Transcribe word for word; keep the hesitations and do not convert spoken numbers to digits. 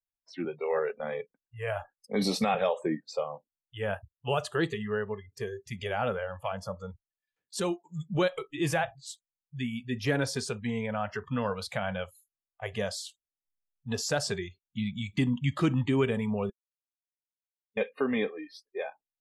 through the door at night. Yeah. It was just not healthy. So, yeah. Well, that's great that you were able to, to, to get out of there and find something. So what is that the, the genesis of being an entrepreneur was kind of, I guess, necessity. You, you didn't, you couldn't do it anymore. Yeah, for me, at least. Yeah.